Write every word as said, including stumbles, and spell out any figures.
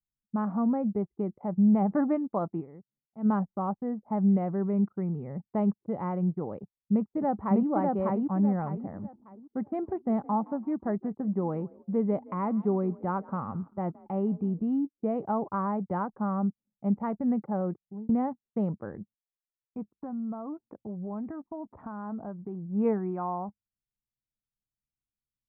My homemade biscuits have never been fluffier, and my sauces have never been creamier, thanks to adding Joy. Mix it up how Mix you like it, it on your own terms. For ten percent off of your purchase of Joy, visit add joy dot com. That's A D D J O I dot com and type in the code Lena Sanford. It's the most wonderful time of the year, y'all.